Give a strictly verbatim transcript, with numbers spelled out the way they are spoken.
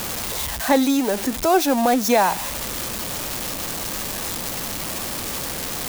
Алина, ты тоже моя.